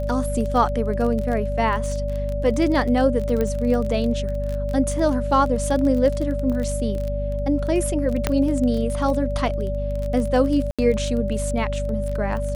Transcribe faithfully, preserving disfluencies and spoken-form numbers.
Elsie thought they were going very fast, but did not know that there was real danger, until her father suddenly lifted her from her seat, and placing her between his knees, held her tightly, as though he feared she would be snatched from his grasp.